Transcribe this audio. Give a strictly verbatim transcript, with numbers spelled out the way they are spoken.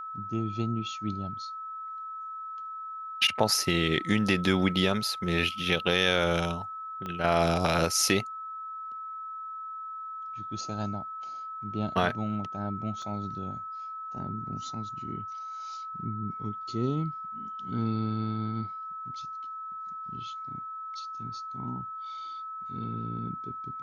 des Venus Williams? Je pense que c'est une des deux Williams, mais je dirais euh, la C. Du coup, Serena. Bien, ouais. Bon, t'as un bon sens de, t'as un bon sens du. Ok. Euh... Juste un petit instant. Euh...